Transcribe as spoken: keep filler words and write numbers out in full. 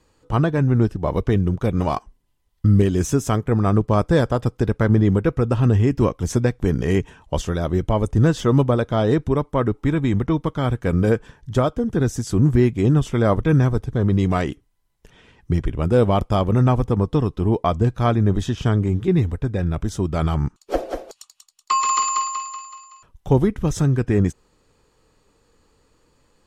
පනගන්වනු ඇති බව පෙන්නුම් කරනවා. මෙලෙස සංක්‍රමණ අනුපාතය යථාතත්ත්වයට පැමිණීමට ප්‍රධාන හේතුවක් ලෙස දැක්වෙන්නේ ඔස්ට්‍රේලියාවේ පවතින ශ්‍රම බලකායේ පුරප්පාඩු පිරවීමට උපකාර කරන ජාත්‍යන්තර සිසුන් වේගයෙන් ඔස්ට්‍රේලියාවට නැවත පැමිණීමයි. මේ පිළිබඳ වාර්තාවන නවතම තොරතුරු අද කාලින විශේෂාංගයෙන් ගෙනීමට දැන් අපි සූදානම්. කොවිඩ් වසංගතය නිසා